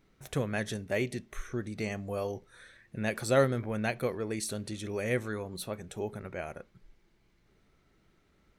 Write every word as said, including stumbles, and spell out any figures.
I have to imagine they did pretty damn well in that, because I remember when that got released on digital, everyone was fucking talking about it.